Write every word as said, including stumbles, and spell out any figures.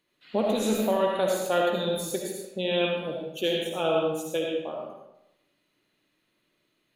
What is the forecast starting at six p m at James Island State Park?